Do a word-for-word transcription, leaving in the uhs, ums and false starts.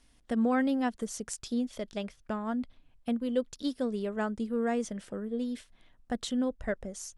The morning of the sixteenth at length dawned, and we looked eagerly around the horizon for relief, but to no purpose.